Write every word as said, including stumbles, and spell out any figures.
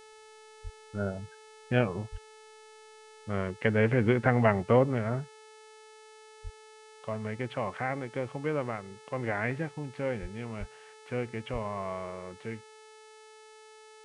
Ờ, nhưng ờ, cái đấy phải giữ thăng bằng tốt nữa. Còn mấy cái trò khác nữa cơ, không biết là bạn con gái chắc không chơi nhỉ, nhưng mà chơi cái trò chơi